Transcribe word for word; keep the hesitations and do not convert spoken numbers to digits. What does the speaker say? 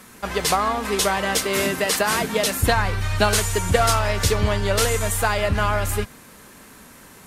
Up your bonesy right out there, that's tight, yeah, that's tight. Don't let the door hit you when you're leaving, sayonara.